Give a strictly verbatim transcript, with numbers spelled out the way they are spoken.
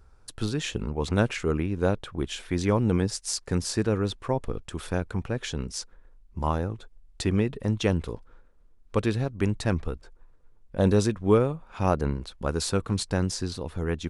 His position was naturally that which physiognomists consider as proper to fair complexions, mild, timid, and gentle, but it had been tempered, and as it were hardened by the circumstances of her education.